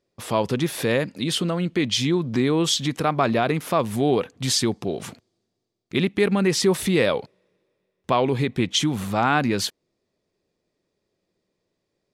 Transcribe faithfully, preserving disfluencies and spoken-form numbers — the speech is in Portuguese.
A falta de fé, isso não impediu Deus de trabalhar em favor de seu povo. Ele permaneceu fiel. Paulo repetiu várias